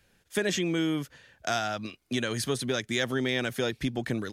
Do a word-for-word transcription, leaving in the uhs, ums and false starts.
finishing move. Um, you know, he's supposed to be like the everyman. I feel like people can relate